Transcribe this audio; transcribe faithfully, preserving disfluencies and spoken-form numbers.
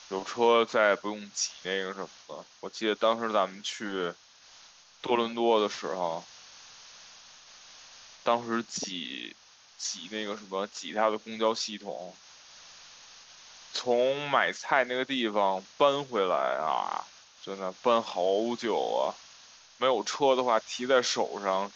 有车再也不用挤那个什么了。我记得当时咱们去多伦多的时候，当时挤挤那个什么挤它的公交系统，从买菜那个地方搬回来啊，真的搬好久啊。没有车的话，提在手上